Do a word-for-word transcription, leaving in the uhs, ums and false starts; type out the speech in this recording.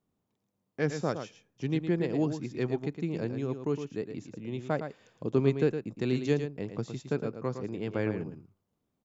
As such, Juniper Networks is advocating a new approach that is unified, automated, intelligent, and consistent across any environment.